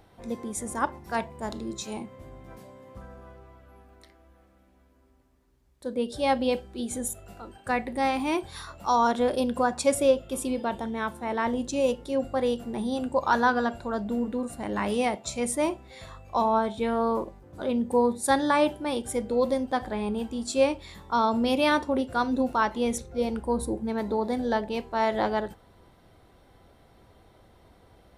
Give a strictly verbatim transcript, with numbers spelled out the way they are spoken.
पतले पीसेस आप कट कर लीजिए। तो देखिए अब ये पीसेस कट गए हैं और इनको अच्छे से किसी भी बर्तन में आप फैला लीजिए, एक के ऊपर एक नहीं, इनको अलग अलग थोड़ा दूर दूर फैलाइए अच्छे से और इनको सनलाइट में एक से दो दिन तक रहने दीजिए। मेरे यहाँ थोड़ी कम धूप आती है इसलिए इनको सूखने में दो दिन लगे, पर अगर